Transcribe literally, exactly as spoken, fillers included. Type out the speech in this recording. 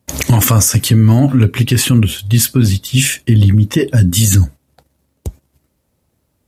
Enfin, cinquièmement, l'application de ce dispositif est limitée à dix ans.